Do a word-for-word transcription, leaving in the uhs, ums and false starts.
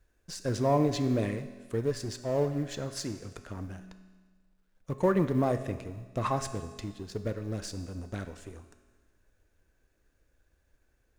as long as you may, for this is all you shall see of the combat. According to my thinking, the hospital teaches a better lesson than the battlefield.